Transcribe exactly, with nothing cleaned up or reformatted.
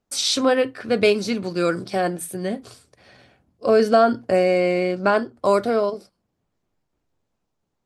şımarık ve bencil buluyorum kendisini. O yüzden eee, ben orta yol